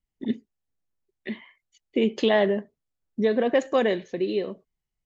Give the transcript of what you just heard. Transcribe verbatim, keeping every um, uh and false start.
Sí, claro. Yo creo que es por el frío.